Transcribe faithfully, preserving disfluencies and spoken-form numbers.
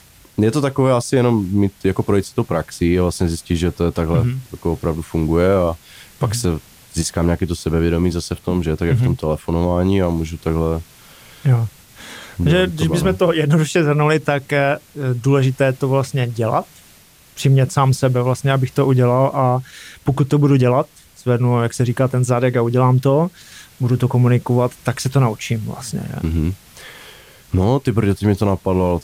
je to takové asi jenom mít, jako projít si to praxi a vlastně zjistit, že to je takhle, mm-hmm. jako opravdu funguje a pak mm-hmm. se získám nějaké to sebevědomí zase v tom, že tak jak mm-hmm. v tom telefonování a můžu takhle... Jo. Takže když bychom to jednoduše zhrnuli, tak důležité je to vlastně dělat, přimět sám sebe vlastně, abych to udělal a pokud to budu dělat, zvednu, jak se říká, ten zadek a udělám to, budu to komunikovat, tak se to naučím vlastně. Mm-hmm. No, ty, protože teď mi to napadlo,